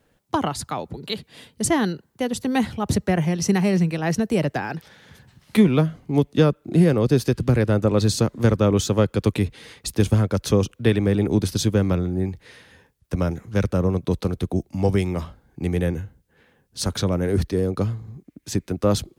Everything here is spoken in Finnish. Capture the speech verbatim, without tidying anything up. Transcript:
paras kaupunki. Ja sehän tietysti me lapsiperheellisinä helsinkiläisinä tiedetään. Kyllä, mutta ja hienoa tietysti, että pärjätään tällaisissa vertailuissa, vaikka toki sitten jos vähän katsoo Daily Mailin uutista syvemmälle, niin tämän vertailun on tuottanut joku Movinga-niminen saksalainen yhtiö, jonka sitten taas